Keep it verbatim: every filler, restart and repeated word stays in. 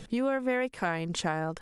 You are very kind, child.